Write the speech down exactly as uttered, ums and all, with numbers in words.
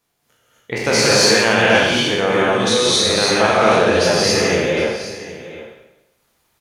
Esta se estrena aquí, pero no se será parte de la serie.